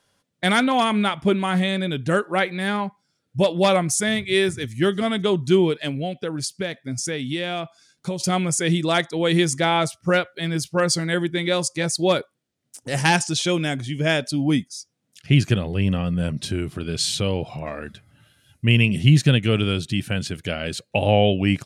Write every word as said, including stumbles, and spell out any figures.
And I know I'm not putting my hand in the dirt right now, but what I'm saying is if you're going to go do it and want their respect and say, yeah, Coach Tomlin said he liked the way his guys prep and his presser and everything else, guess what? It has to show now because you've had two weeks. He's going to lean on them, too, for this so hard, meaning he's going to go to those defensive guys all week